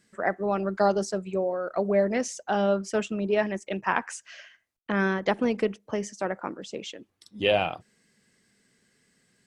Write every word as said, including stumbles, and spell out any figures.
for everyone, regardless of your awareness of social media and its impacts. Uh, definitely a good place to start a conversation. Yeah.